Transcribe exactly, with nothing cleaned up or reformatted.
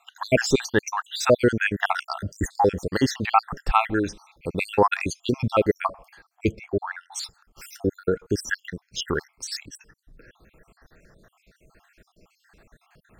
Texas, then Georgia Southern, then got uh, information got with the Tigers, and then is in the dugout with the Orioles for the second straight season.